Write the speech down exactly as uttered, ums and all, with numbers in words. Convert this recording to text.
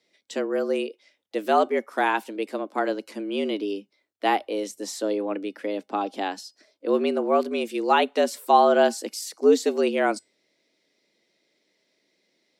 to really develop your craft and become a part of the community that is the So You Want to Be Creative podcast. It would mean the world to me if you liked us, followed us exclusively here on